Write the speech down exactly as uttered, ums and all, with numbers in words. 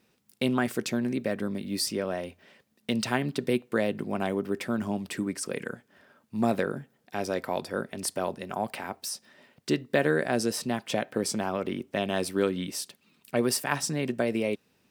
in my fraternity bedroom at U C L A, in time to bake bread when I would return home two weeks later. Mother, as I called her, and spelled in all caps, did better as a Snapchat personality than as real yeast. I was fascinated by the idea